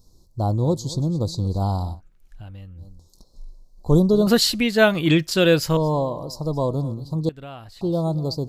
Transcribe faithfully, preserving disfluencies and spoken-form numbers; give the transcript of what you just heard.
나누어 주시는 것이니라. 아멘. 고린도전서 십이 장 일 절에서 사도 바울은 형제들아 신령한 것에